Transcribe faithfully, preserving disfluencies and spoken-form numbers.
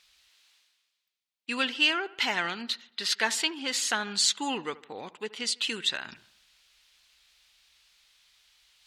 You will hear a parent discussing his son's school report with his tutor.